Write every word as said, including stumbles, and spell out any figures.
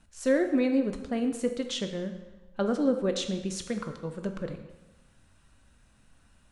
Serve merely with plain sifted sugar, a little of which may be sprinkled over the pudding.